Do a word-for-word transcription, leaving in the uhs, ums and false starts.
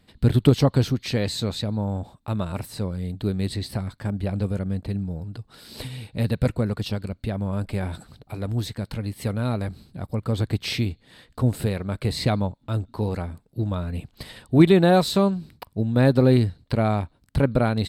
per tutto ciò che è successo. Siamo a marzo e in due mesi sta cambiando veramente il mondo, ed è per quello che ci aggrappiamo anche a, alla musica tradizionale, a qualcosa che ci conferma che siamo ancora umani. Willie Nelson, un medley tra tre brani